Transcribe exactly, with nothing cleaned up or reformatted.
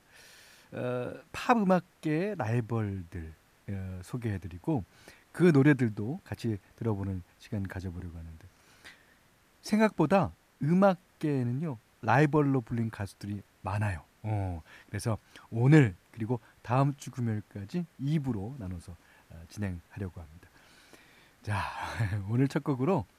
어, 팝 음악계의 라이벌들 어, 소개해드리고 그 노래들도 같이 들어보는 시간 가져보려고 하는데, 생각보다 음악계에는요 라이벌로 불린 가수들이 많아요. 어, 그래서 오늘 그리고 다음 주 금요일까지 이 부로 나눠서 어, 진행하려고 합니다. 자, 오늘 첫 곡으로